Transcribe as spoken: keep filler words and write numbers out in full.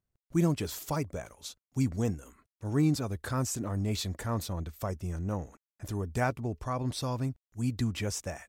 We don't just fight battles, we win them. Marines are the constant our nation counts on to fight the unknown. And through adaptable problem solving, we do just that.